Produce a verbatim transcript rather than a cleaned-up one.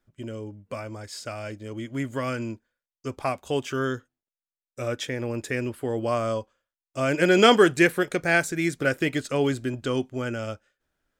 you know, by my side. You know, we, we've run the pop culture uh, channel in tandem for a while uh, in, in a number of different capacities, but I think it's always been dope when uh,